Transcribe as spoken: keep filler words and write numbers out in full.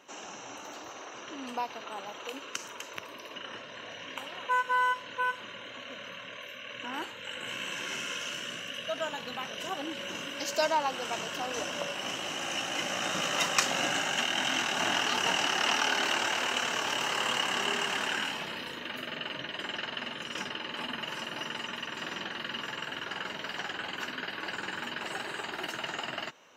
Baca kalat pun. Hah? Itu dah lagi baca cawan. Itu dah lagi baca cawan.